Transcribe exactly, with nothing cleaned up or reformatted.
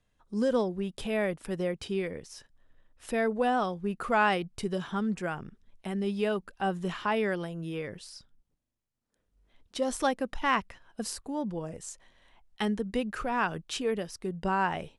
Little we cared for their tears. Farewell we cried to the humdrum and the yoke of the hireling years. Just like a pack of schoolboys, and the big crowd cheered us goodbye,